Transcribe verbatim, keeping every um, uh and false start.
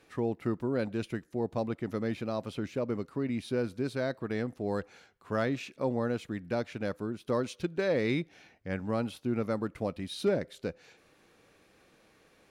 Patrol Trooper and District four Public Information Officer Shelby McCready says this acronym for Crash Awareness Reduction Effort starts today and runs through November twenty-sixth.